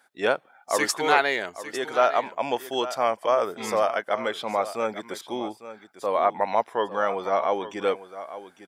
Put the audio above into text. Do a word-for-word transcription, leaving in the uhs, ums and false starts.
Yep. I six record, to nine a.m. Yeah, because I'm I'm a full time father, mm-hmm. so I, I make sure my son get to school. So I, my my program was I, I would get up